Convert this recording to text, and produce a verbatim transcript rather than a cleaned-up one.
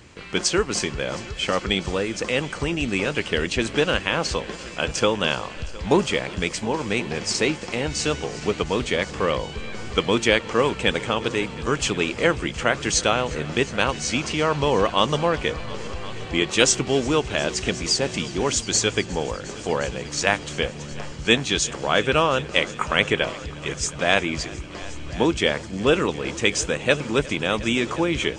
But servicing them, sharpening blades, and cleaning the undercarriage has been a hassle until now. Mojack makes motor maintenance safe and simple with the Mojack Pro. The Mojack Pro can accommodate virtually every tractor style and mid-mount Z T R mower on the market. The adjustable wheel pads can be set to your specific mower for an exact fit. Then just drive it on and crank it up. It's that easy. Mojack literally takes the heavy lifting out of the equation.